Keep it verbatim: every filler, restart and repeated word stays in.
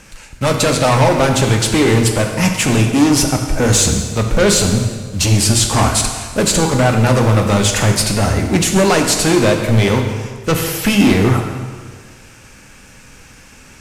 Not just a whole bunch of experience, but actually is a person. The person, Jesus Christ. Let's talk about another one of those traits today, which relates to that, Camille, the fear